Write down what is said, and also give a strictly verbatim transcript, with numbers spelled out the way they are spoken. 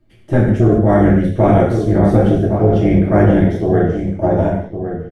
temperature requirement of these products, you know, such as the cold chain, cryogenic storage, all that.